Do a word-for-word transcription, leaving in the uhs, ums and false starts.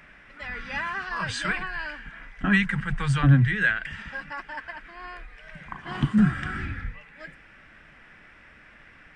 There, yeah. Oh, sweet. Yeah. Oh, you can put those on and do that. That's so funny.